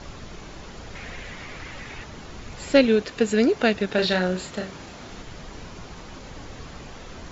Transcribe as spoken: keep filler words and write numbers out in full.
салют позвони папе пожалуйста